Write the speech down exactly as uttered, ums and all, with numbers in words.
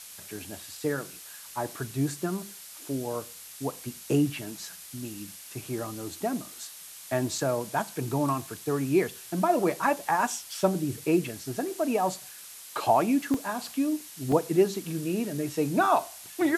necessarily. I produce them for what the agents need to hear on those demos. And so that's been going on for thirty years. And by the way, I've asked some of these agents, does anybody else call you to ask you what it is that you need? And they say, no, you're